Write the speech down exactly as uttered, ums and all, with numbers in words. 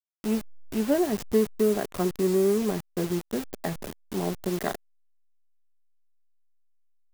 even I still feel like continuing my services as a mountain guide.